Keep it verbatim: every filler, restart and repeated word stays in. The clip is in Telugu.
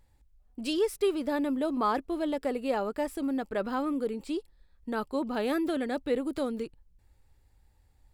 జిఎస్టి విధానంలో మార్పు వల్ల కలిగే అవకాశమున్న ప్రభావం గురించి నాకు భయాందోళన పెరుగుతోంది.